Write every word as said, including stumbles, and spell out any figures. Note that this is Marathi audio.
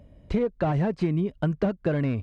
ठे काह्याचेनी अंतःकरणे